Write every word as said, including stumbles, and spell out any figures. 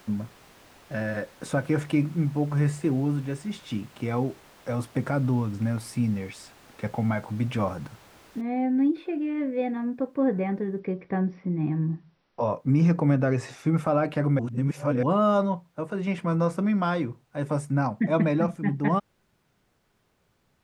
É, só que eu fiquei um pouco receoso de assistir, que é, o, é Os Pecadores, né? Os Sinners, que é com o Michael B. Jordan. É, eu nem cheguei a ver, não, não tô por dentro do que que tá no cinema. Ó, me recomendaram esse filme e falaram que era o melhor filme do ano. Aí eu falei, gente, mas nós estamos em maio. Aí ele falou assim, não, é o melhor filme do ano.